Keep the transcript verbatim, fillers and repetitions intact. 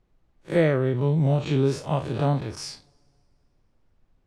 Variable modulus orthodontics.